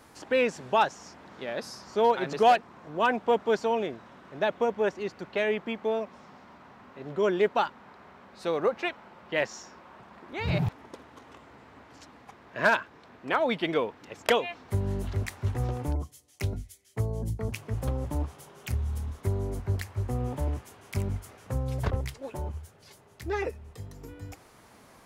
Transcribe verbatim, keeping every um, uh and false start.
space bus. Yes. So it's got one purpose only, and that purpose is to carry people and go lepak. So road trip? Yes. Yeah. Aha. Now we can go. Let's go. Yeah.